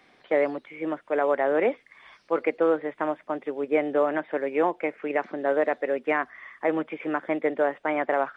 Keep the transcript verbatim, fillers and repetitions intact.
de muchísimos colaboradores, porque todos estamos contribuyendo, no solo yo, que fui la fundadora, pero ya hay muchísima gente en toda España trabajando